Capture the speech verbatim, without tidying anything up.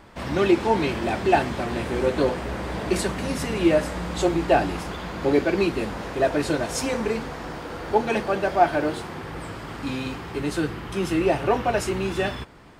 no le come la planta una vez que brotó, esos quince días son vitales, porque permiten que la persona siembre, ponga el espantapájaros y en esos quince días rompa la semilla